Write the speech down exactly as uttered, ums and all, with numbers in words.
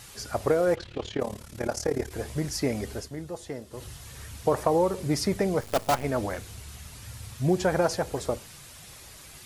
a prueba de explosión de las series tres mil cien y tres mil doscientos, por favor visiten nuestra página web. Muchas gracias por su atención.